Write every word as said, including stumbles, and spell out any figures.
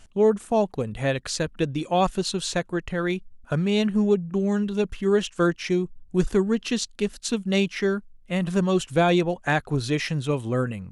Lord Falkland had accepted the office of secretary, a man who adorned the purest virtue with the richest gifts of nature and the most valuable acquisitions of learning.